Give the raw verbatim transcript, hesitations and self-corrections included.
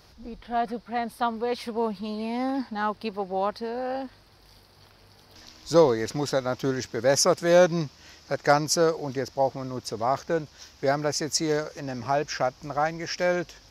We try to plant some vegetable here. Now give a water. So, jetzt muss er natürlich bewässert werden, das Ganze. Und jetzt brauchen wir nur zu warten. Wir haben das jetzt hier in einem Halbschatten reingestellt.